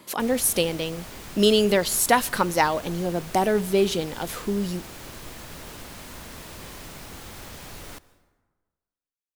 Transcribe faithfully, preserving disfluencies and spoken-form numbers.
understanding, meaning their stuff comes out and you have a better vision of who you